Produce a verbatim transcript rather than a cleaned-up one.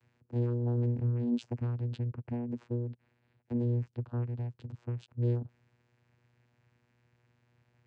Arrange the cottage and prepare the food. The youth departed after the first meal.